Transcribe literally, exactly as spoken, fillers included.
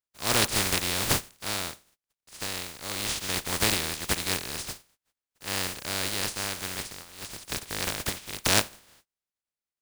auto-tune video, uh, saying, oh, you should make more videos, you're pretty good at this. And, uh, yes, I have been mixing audio since fifth grade, I appreciate that.